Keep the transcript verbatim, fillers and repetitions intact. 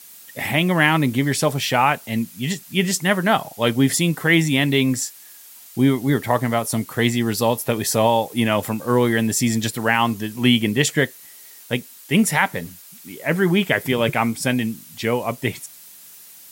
hang around and give yourself a shot, and you just you just never know. Like, we've seen crazy endings. We were, we were talking about some crazy results that we saw, you know, from earlier in the season, just around the league and district. Like, things happen every week. I feel like I'm sending Joe updates